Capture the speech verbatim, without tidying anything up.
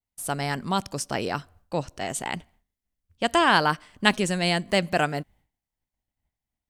meidän matkustajia kohteeseen. Ja täällä näki se meidän temperamentti.